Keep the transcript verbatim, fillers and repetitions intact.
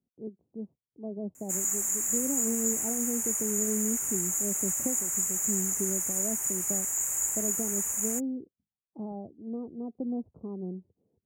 it's just, like I said, it, it, they don't really, I don't think that they really need to work with Quicker because they can do it directly, but, but again, it's very, uh, not, not the most common,